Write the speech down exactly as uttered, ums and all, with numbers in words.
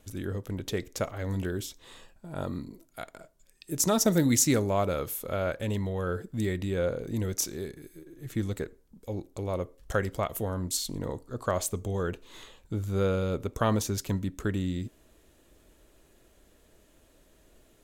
that you're hoping to take to Islanders. Um, it's not something we see a lot of uh, anymore. The idea, you know, it's if you look at a, a lot of party platforms, you know, across the board, the the promises can be pretty